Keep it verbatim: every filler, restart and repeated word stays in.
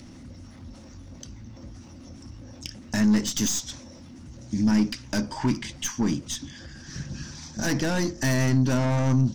and let's just make a quick tweet. Okay, and um,